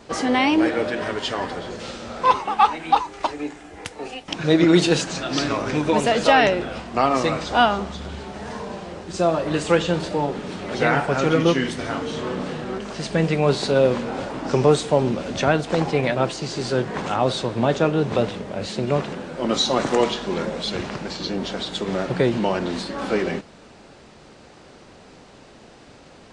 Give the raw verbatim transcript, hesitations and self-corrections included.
What's your name? Maybe I didn't have a childhood. maybe, maybe, maybe we just move on. Was that a joke? No, no, no. Oh. These are illustrations for, again, for children. How did you choose the house? This painting was uh, composed from a child's painting, and perhaps this is a house of my childhood, but I think not. On a psychological level, see, this is interesting, talking about okay. mind and feeling.